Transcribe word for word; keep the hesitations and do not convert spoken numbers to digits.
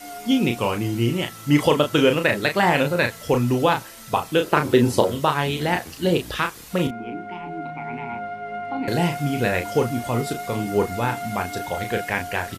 ยิ่งในกรณีนี้เนี่ยมีคนมาเตือนตั้งแต่แรกๆแล้วตั้งแต่คนดูว่าบัตรเลือกตั้งเป็นสองใบและเลขพรรคไม่เหมือนกันต่างๆตั้งแต่แรกมีหลายๆคนมีความรู้สึกกังวลว่ามันจะก่อให้เกิดการการผิด